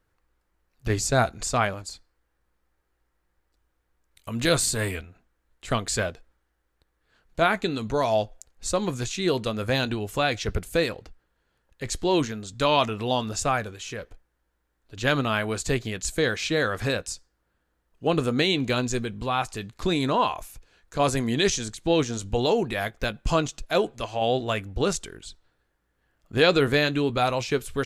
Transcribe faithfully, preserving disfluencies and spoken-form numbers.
They sat in silence. I'm just saying, Trunk said. Back in the brawl, some of the shields on the Vanduul flagship had failed. Explosions dotted along the side of the ship. The Gemini was taking its fair share of hits. One of the main guns had been blasted clean off, causing munitions explosions below deck that punched out the hull like blisters. The other Vanduul battleships were